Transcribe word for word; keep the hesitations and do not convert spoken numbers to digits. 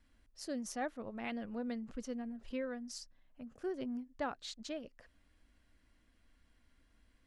Soon several men and women put in an appearance, including Dutch Jake.